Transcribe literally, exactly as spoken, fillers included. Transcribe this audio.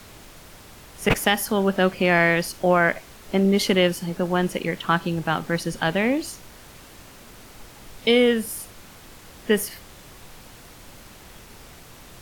successful with O K Rs or initiatives like the ones that you're talking about versus others is this